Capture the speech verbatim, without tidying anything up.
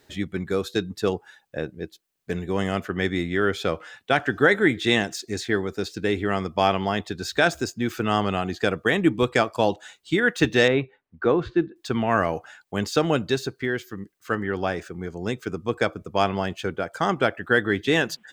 You've been ghosted until uh, it's been going on for maybe a year or so. Doctor Gregory Jantz is here with us today here on The Bottom Line to discuss this new phenomenon. He's got a brand new book out called Here Today, Ghosted Tomorrow, When Someone Disappears from, from Your Life. And we have a link for the book up at the bottom line show dot com. Doctor Gregory Jantz,